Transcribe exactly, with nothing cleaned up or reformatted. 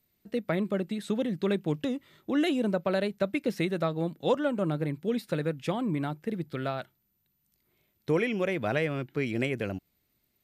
பயன்படுத்தி சுவரில் துளை போட்டு உள்ளே இருந்த பலரை தப்பிக்க செய்ததாகவும் ஓர்லாண்டோ நகரின் போலீஸ் தலைவர் ஜான் மினா தெரிவித்துள்ளார். தொழில்முறை வலையமைப்பு இணையதளம்